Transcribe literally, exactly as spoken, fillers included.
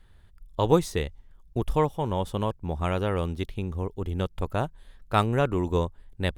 অৱশ্যে, ওঠৰশ ন চনত মহাৰাজা ৰঞ্জিত সিংহৰ অধীনত থকা কাংৰা দুৰ্গ নেপালৰ পৰা আঁতৰাই দিয়া হৈছিল।